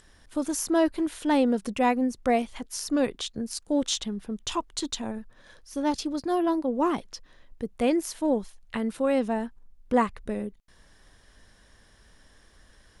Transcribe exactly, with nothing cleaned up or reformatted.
for the smoke and flame of the dragon's breath had smirched and scorched him from top to toe, so that he was no longer white, but thenceforth and forever Blackbird.